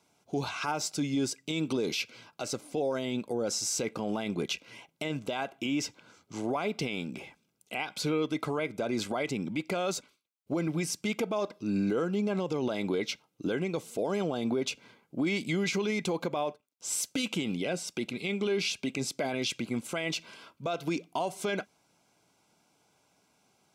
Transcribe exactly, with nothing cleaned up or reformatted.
who has to use English as a foreign or as a second language, and that is writing. Absolutely correct, that is writing, because when we speak about learning another language, learning a foreign language, we usually talk about speaking, yes, speaking English, speaking Spanish, speaking French, but we often